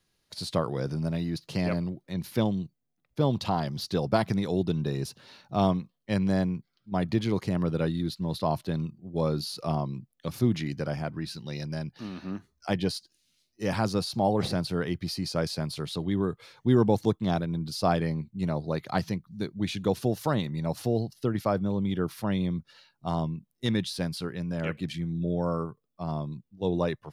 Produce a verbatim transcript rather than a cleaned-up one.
to start with, and then I used Canon yep. in film film time still back in the olden days. Um, and then my digital camera that I used most often was um, a Fuji that I had recently. And then mm-hmm. I just, it has a smaller sensor, A P C size sensor. So we were, we were both looking at it and deciding, you know, like, I think that we should go full frame, you know, full thirty-five millimeter frame um, image sensor in there. Yep. It gives you more um, low light per-